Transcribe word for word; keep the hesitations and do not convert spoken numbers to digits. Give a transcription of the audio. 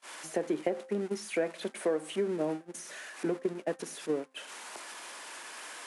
that he had been distracted for a few moments looking at the sword.